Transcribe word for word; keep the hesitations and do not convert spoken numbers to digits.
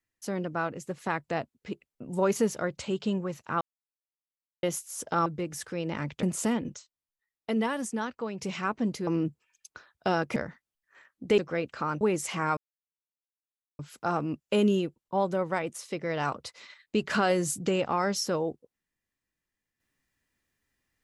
concerned about is the fact that p- voices are taking without artists, uh, big screen actor consent, and that is not going to happen to them. Uh, they a great con always have um, any all their rights figured out because they are so